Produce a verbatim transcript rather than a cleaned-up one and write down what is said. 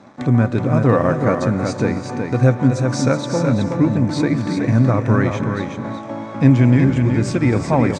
implemented other R C U Ts in the state that have been successful in improving safety and operations. Engineers with the City of Holly